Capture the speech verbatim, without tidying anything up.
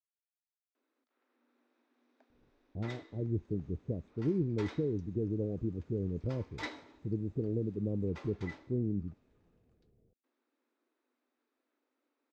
I, I just think this sucks. The reason they say is because they don't want people sharing their passwords. So they're just going to limit the number of different screens.